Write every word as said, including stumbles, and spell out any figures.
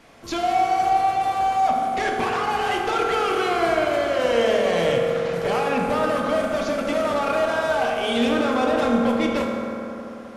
¡Che parada de Aitor Curne! Al palo corto sortió la barrera y de una manera un poquito